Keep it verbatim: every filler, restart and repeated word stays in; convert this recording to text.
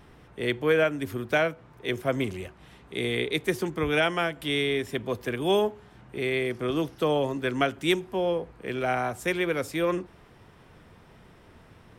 eh, puedan disfrutar en familia. Eh, este es un programa que se postergó, eh, producto del mal tiempo en la celebración